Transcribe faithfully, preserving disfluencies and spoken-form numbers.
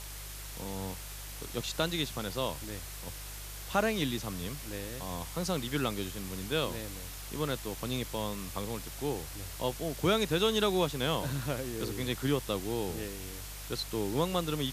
어, 역시 딴지 게시판에서 네. 어, 팔행일이삼님 네. 어, 항상 리뷰를 남겨주시는 분인데요. 네, 네. 이번에 또 건닝이번 방송을 듣고 네. 어, 어, 고향이 대전이라고 하시네요. 예, 그래서 굉장히 그리웠다고. 예, 예. 그래서 또 음악만 들으면